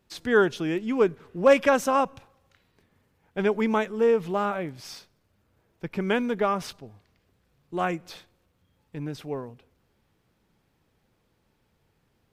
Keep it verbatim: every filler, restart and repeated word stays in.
spiritually, that you would wake us up, and that we might live lives that commend the gospel, light in this world.